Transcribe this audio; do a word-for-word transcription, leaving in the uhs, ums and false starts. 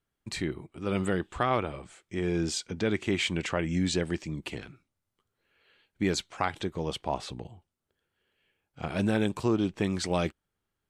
to that I'm very proud of is a dedication to try to use everything you can, be as practical as possible. Uh, and that included things like